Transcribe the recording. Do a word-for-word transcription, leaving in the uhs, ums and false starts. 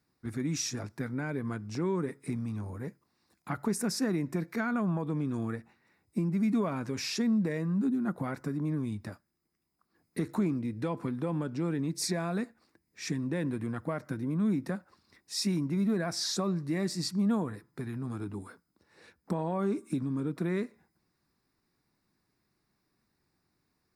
preferisce alternare maggiore e minore, a questa serie intercala un modo minore, individuato scendendo di una quarta diminuita. E quindi dopo il Do maggiore iniziale, scendendo di una quarta diminuita, si individuerà Sol diesis minore per il numero due. Poi il numero tre